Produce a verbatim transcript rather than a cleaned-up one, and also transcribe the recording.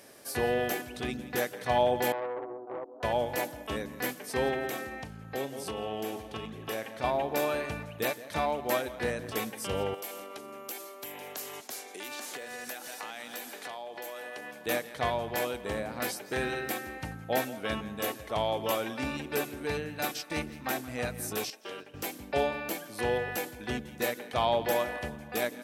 So trinkt der Cowboy den Zoo. Und so trinkt der Cowboy, der Cowboy, der trinkt so. Ich kenne einen Cowboy, der Cowboy, der heißt Bill. Und wenn der Cowboy lieben will, dann steht mein Herz still. Und so liebt der Cowboy, der